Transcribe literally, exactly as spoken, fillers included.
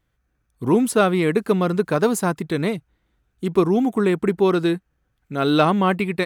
Room சாவிய எடுக்க மறந்து கதவ சாத்திட்டேனே! இப்ப ரூமுக்குள்ள எப்படி போறது? நல்லா மாட்டிக்கிட்டேன்.